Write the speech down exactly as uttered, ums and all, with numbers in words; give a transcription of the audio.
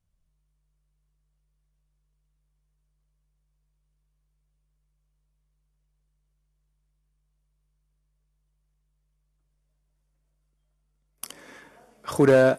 Goede